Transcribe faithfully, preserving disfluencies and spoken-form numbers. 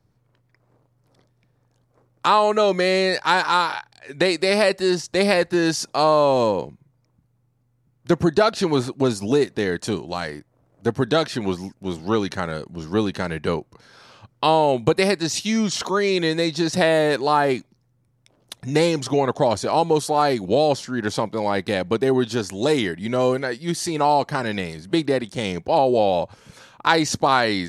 I don't know, man. I, I they they had this they had this uh the production was was lit there too. Like the production was was really kind of was really kind of dope. Um, but they had this huge screen and they just had like names going across it, almost like Wall Street or something like that. But they were just layered, you know. And you've seen all kind of names: Big Daddy Kane, Paul Wall, Ice Spice,